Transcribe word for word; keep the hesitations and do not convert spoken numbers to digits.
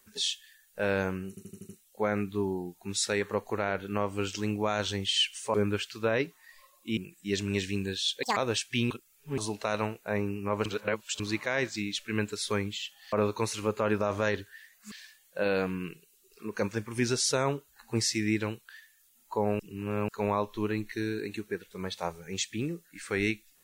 um, quando comecei a procurar novas linguagens fora onde eu estudei, e, e as minhas vindas a Espinho resultaram em novas tarefas musicais e experimentações fora do Conservatório de Aveiro, um, no campo da improvisação, que coincidiram com, com a altura em que, em que o Pedro também estava em Espinho, e foi aí